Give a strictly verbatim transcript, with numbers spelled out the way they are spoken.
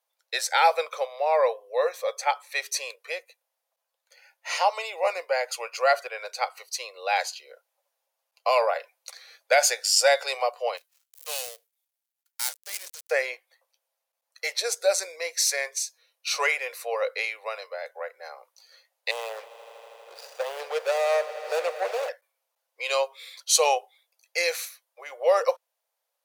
Is Alvin Kamara worth a top fifteen pick? How many running backs were drafted in the top fifteen last year? All right. That's exactly my point. So, I say this to say, it just doesn't make sense trading for a running back right now. And same with uh, Leonard Fournette. You know, so if we were...